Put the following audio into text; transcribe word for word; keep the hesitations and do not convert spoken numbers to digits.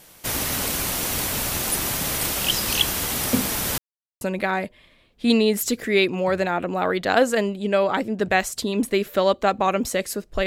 And a guy, he needs to create more than Adam Lowry does. And, you know, I think the best teams, they fill up that bottom six with players